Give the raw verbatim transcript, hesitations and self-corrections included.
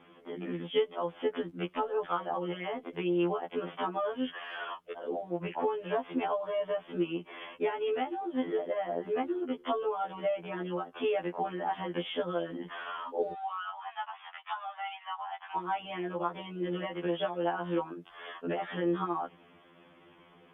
الجد أو الست بيطلعوا على الأولاد بوقت مستمر وبيكون رسمي أو غير رسمي. يعني منو منو بيطلعوا على الأولاد، يعني وقتها بيكون الأهل بالشغل وهنا بس بيطلعوا لوقت معين وبعدين الأولاد بيرجعوا لأهلهم بآخر النهار.